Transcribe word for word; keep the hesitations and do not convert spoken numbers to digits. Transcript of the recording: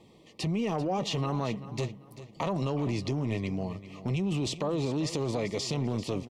To me, I watch him and I'm like, I don't know what he's doing anymore. When he was with Spurs, at least there was like a semblance of